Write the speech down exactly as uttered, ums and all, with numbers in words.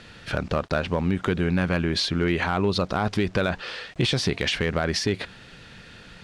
fenntartásban működő nevelőszülői hálózat átvétele és a székesfehérvári szék